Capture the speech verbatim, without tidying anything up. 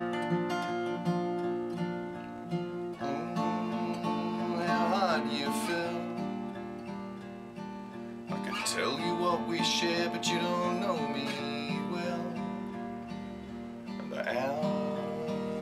Tell you what we share, but you don't know me well. And the